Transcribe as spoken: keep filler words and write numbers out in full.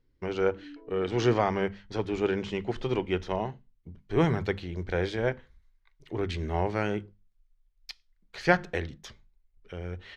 że y, zużywamy za dużo ręczników, to drugie co? Byłem na takiej imprezie urodzinowej, Kwiat Elit. Y,